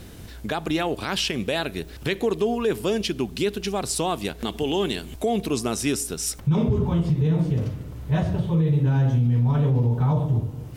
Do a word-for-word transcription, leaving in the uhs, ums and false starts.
Gabriel Rauschenberg recordou o levante do gueto de Varsóvia, na Polônia, contra os nazistas. Não por coincidência, esta solenidade em memória ao Holocausto